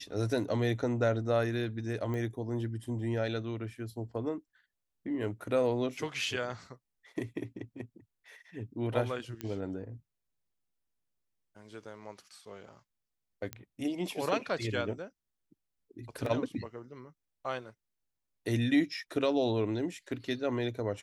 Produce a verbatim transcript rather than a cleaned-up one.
İşte zaten Amerika'nın derdi ayrı, bir de Amerika olunca bütün dünyayla da uğraşıyorsun falan. Bilmiyorum, kral olur. Çok iş ya. Vallahi çok iş. Uğraşmıyorum ben de ya. Bence de en mantıklısı o ya. Bak, ilginç bir Oran soru kaç geldi? Hatırlıyor Krallık musun? Bakabildin mi? Aynen. elli üç kral olurum demiş. kırk yedi Amerika başkanı.